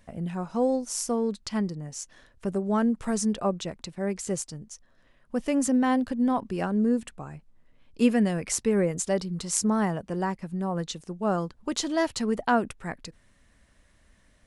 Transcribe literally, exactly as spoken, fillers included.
in her whole-souled tenderness for the one present object of her existence, were things a man could not be unmoved by, even though experience led him to smile at the lack of knowledge of the world which had left her without practical.